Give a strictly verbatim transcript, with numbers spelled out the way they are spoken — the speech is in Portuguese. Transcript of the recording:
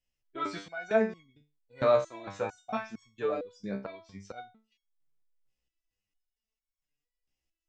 Eu assisto mais anime em relação a essas partes assim, de lado ocidental, assim, sabe?